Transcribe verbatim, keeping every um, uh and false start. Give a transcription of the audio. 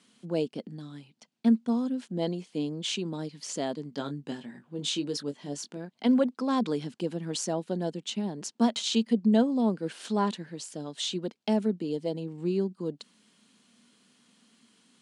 wake at night and thought of many things she might have said and done better when she was with Hesper, and would gladly have given herself another chance, but she could no longer flatter herself she would ever be of any real good